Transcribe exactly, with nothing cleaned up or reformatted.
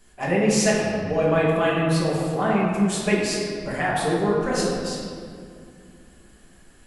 At any second, the boy might find himself flying through space, perhaps over a precipice.